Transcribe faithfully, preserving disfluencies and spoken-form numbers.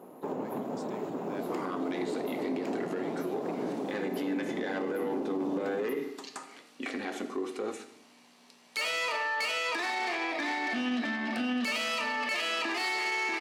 Combinations that you can get that are very cool. And again, if you add a little delay, you can have some cool stuff.